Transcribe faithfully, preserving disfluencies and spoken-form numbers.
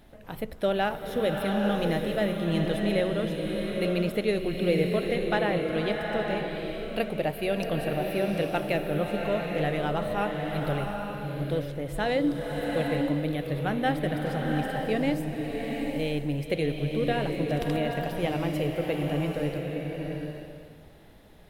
Aceptó la subvención nominativa de quinientos mil euros del Ministerio de Cultura y Deporte para el proyecto de recuperación y conservación del Parque Arqueológico de la Vega Baja en Toledo. Como todos ustedes saben, pues del convenio a tres bandas de las tres administraciones, el Ministerio de Cultura, la Junta de Comunidades de Castilla-La Mancha y el propio Ayuntamiento de Toledo.